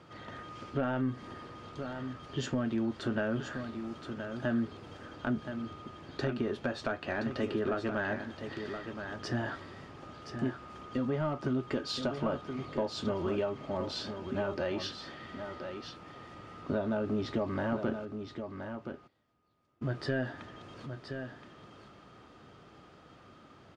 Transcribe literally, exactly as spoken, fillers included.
Um, um, just wanted you all to know. Just wanted you all to know. Um, I'm um, take it as best I can. Take, take it, it like a man. Take it like a man. To, to, it, it'll be hard to look at stuff like Bolson or the young ones nowadays. Nowadays, without knowing he's gone now. But knowing he's gone now. But but uh, but uh.